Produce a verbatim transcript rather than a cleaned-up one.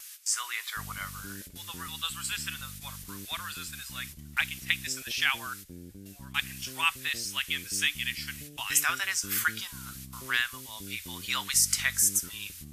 Zilliant or whatever. Well, the, well, there's resistant and there's waterproof. Water resistant is like, I can take this in the shower, or I can drop this like in the sink and it should be fine. Is that what that is? Freaking Rem of all people. He always texts me